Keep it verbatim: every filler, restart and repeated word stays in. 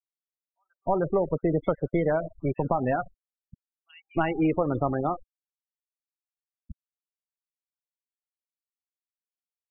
Alle slår på side førtifire i kompendiet. Nei, i formelsamlingen.